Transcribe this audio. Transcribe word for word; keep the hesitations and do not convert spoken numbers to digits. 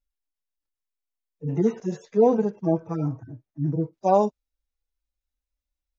De dichter skilderet mei planten en brûkt tal